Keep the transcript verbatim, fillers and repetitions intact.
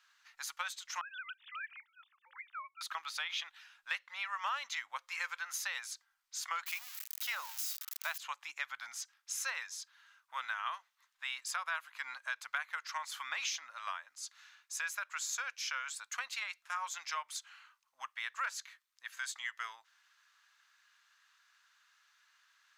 is supposed to try this conversation. Let me remind you what the evidence says. Smoking kills. That's what the evidence says. Well, now, the South African uh, Tobacco Transformation Alliance says that research shows that twenty-eight thousand jobs would be at risk if this new bill